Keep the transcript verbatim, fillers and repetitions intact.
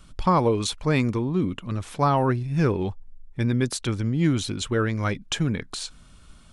Apollo's playing the lute on a flowery hill in the midst of the Muses wearing light tunics.